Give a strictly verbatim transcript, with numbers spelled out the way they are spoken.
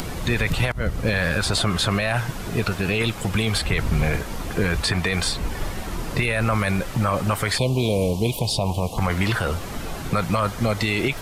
det der kan, øh, altså som, som er et reelt problemskabende øh, tendens, det er, når, man, når, når for eksempel øh, velfærdssamfundet kommer i vildhed. Når, når, når det ikke